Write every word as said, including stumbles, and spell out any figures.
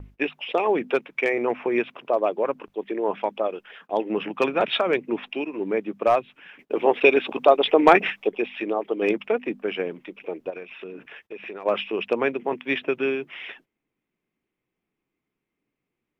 de execução, e tanto quem não foi executada agora, porque continuam a faltar algumas localidades, sabem que no futuro, no médio prazo, vão ser executadas também. Portanto, esse sinal também é importante, e depois é muito importante dar esse, esse sinal às pessoas. Também do ponto de vista de